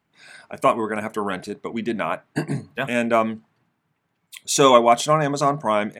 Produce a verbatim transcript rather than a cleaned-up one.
I thought we were going to have to rent it, but we did not. yeah. And um, so I watched it on Amazon Prime,